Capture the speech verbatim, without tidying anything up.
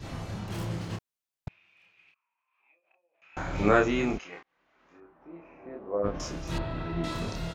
Новинки две тысячи двадцать три.